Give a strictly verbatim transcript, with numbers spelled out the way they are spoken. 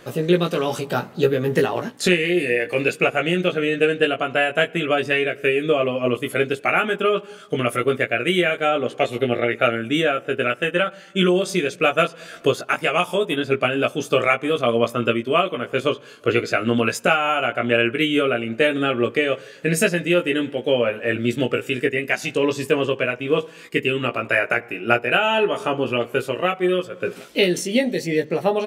Situación climatológica y obviamente la hora. Sí, eh, con desplazamientos, evidentemente en la pantalla táctil vais a ir accediendo a, lo, a los diferentes parámetros, como la frecuencia cardíaca, los pasos que hemos realizado en el día, etcétera, etcétera. Y luego si desplazas pues hacia abajo tienes el panel de ajustes rápidos, algo bastante habitual, con accesos, pues yo que sé, al no molestar, a cambiar el brillo, la linterna, el bloqueo. En este sentido tiene un poco el, el mismo perfil que tienen casi todos los sistemas operativos que tienen una pantalla táctil. Lateral, bajamos los accesos rápidos, etcétera. El siguiente, si desplazamos